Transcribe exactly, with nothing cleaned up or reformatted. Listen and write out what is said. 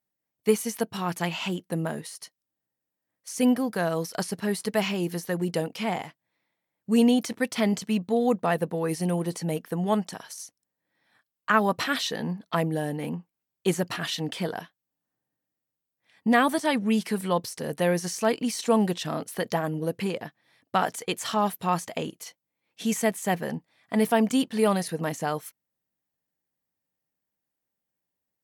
This is the part I hate the most. Single girls are supposed to behave as though we don't care. We need to pretend to be bored by the boys in order to make them want us. Our passion, I'm learning, is a passion killer. Now that I reek of lobster, there is a slightly stronger chance that Dan will appear, but it's half past eight. He said seven, and if I'm deeply honest with myself,